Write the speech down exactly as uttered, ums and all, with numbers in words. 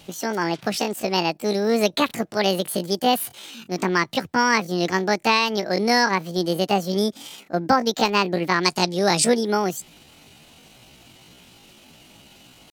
dans les prochaines semaines à Toulouse, quatre pour les excès de vitesse, notamment à Purpan, avenue de Grande-Bretagne, au nord, avenue des États-Unis, au bord du canal, boulevard Matabio, à Jolimont aussi.